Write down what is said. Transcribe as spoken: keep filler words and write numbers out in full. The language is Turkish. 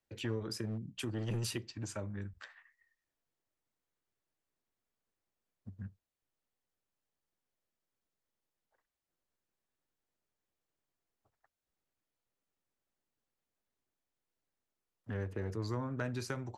Ki o senin çok ilgini çekeceğini sanmıyorum. Hı hı. Evet evet, o zaman bence sen bu